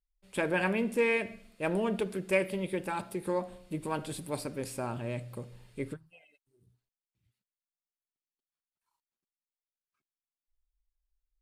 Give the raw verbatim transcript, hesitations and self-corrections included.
Cioè veramente è molto più tecnico e tattico di quanto si possa pensare, ecco. E quindi